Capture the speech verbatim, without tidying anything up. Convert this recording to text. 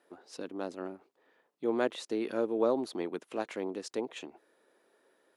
said Mazarin. Your Majesty overwhelms me with flattering distinction.